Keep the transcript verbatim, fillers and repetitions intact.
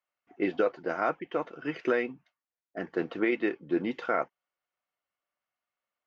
is dat de habitatrichtlijn en ten tweede de nitraat.